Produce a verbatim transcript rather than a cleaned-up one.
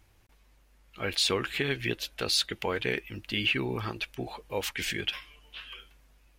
Als solche wird das Gebäude im Tehu-Handbuch aufgeführt.